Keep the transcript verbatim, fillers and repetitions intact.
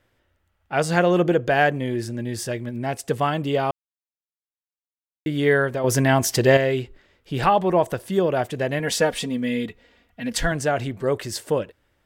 I also had a little bit of bad news in the news segment, and that's Divine Diablo. The year that was announced today. He hobbled off the field after that interception he made, and it turns out he broke his foot.